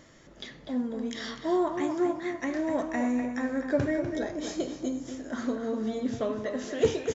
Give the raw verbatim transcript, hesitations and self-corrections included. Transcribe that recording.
Oh movie. Oh I know I know I I recommend like this uh movie from Netflix